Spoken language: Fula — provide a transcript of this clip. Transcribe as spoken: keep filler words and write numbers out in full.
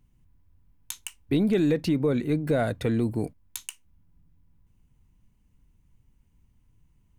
Ɓingel lati bol igga tollugo.